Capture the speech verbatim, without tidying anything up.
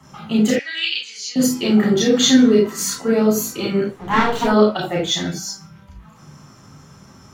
Internally, it is used in conjunction with squills in brachial affections.